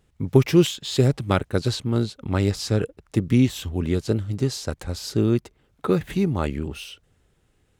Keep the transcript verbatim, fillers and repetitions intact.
بہٕ چھس صحت مرکزس منٛز میسر طبی سہولیژن ہٕنٛدس سطحس سۭتۍ کٲفی مایوس۔